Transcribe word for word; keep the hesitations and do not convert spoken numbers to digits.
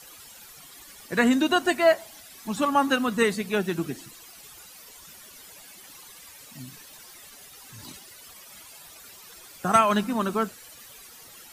এটা হিন্দুদের থেকে মুসলমানদের মধ্যে এসে কি হচ্ছে, ঢুকেছে। তারা অনেকেই মনে করে